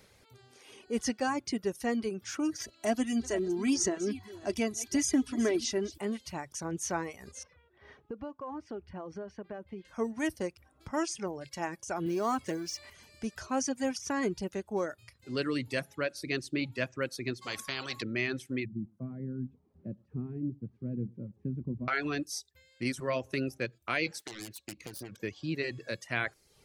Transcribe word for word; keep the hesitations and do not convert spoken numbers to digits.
It's a guide to defending truth, evidence, and reason against disinformation and attacks on science. The book also tells us about the horrific personal attacks on the authors because of their scientific work. Literally death threats against me, death threats against my family, demands for me to be fired. At times, the threat of, of physical violence. These were all things that I experienced because of the heated attack.